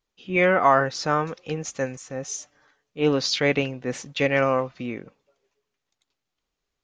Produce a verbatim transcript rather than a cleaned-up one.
Here are some instances illustrating this general view.